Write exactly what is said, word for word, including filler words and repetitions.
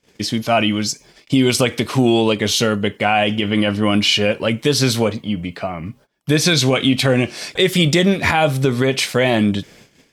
who thought he was he was like the cool, like acerbic guy giving everyone shit. Like, this is what you become. This is what you turn. If he didn't have the rich friend